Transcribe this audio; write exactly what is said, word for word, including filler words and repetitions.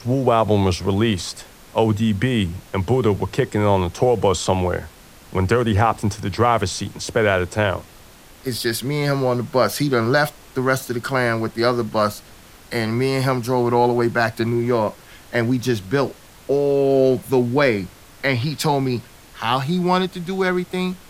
Wu album was released. O D B and Buddha were kicking it on a tour bus somewhere when Dirty hopped into the driver's seat and sped out of town. It's just me and him on the bus. He done left the rest of the clan with the other bus, and me and him drove it all the way back to New York, and we just built all the way. And he told me how he wanted to do everything,